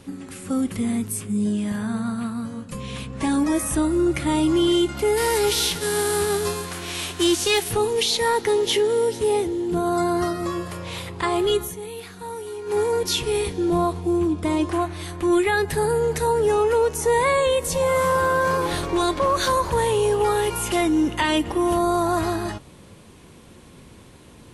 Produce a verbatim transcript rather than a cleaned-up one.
否的自由。当我松开你的手，一些风沙哽住眼眸，爱你最后一幕却模糊带过，不让疼痛涌入嘴角。我不后悔我曾爱过，